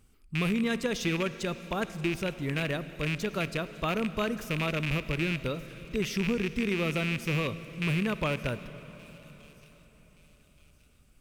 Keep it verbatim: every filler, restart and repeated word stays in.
महिन्याच्या शेवटच्या पाच दिवसात येणाऱ्या पंचकाच्या पारंपरिक समारंभापर्यंत ते शुभ रीतिरिवाजांसह महिना पाळतात.